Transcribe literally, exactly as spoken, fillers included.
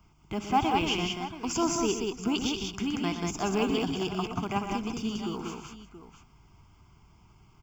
The Federation also said wage increment is already ahead of productivity growth.